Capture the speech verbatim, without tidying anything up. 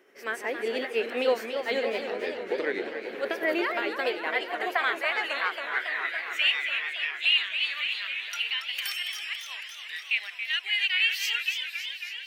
Más, ahí, amigos, ayúdenme. Otra realidad. Otra realidad. Ahí está, me gusta más. Sí, sí. Qué bueno.